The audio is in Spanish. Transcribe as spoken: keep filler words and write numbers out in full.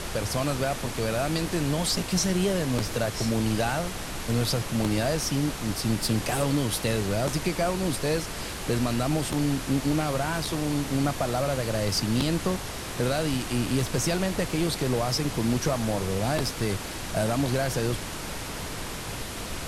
personas, ¿verdad? Porque verdaderamente no sé qué sería de nuestra comunidad, de nuestras comunidades sin, sin, sin cada uno de ustedes, ¿verdad? Así que cada uno de ustedes les mandamos un, un, un abrazo, un, una palabra de agradecimiento, ¿verdad? Y, y, y especialmente a aquellos que lo hacen con mucho amor, ¿verdad? Este, eh, damos gracias a Dios